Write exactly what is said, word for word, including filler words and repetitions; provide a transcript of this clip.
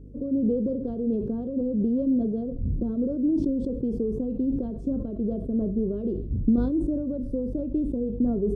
લોકોની બેદરકારીને કારણે ડીએમ નગર, ધામડોદની શિવશક્તિ સોસાયટી, કાછિયા પાટીદાર સમાજની વાડી, માનસરોવર સોસાયટી સહિતના